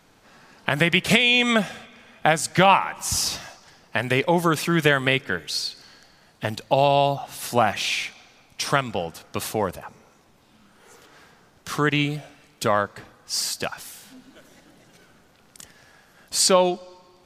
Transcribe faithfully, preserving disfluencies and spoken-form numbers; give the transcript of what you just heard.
And they became as gods, and they overthrew their makers, and all flesh trembled before them. Pretty dark stuff. So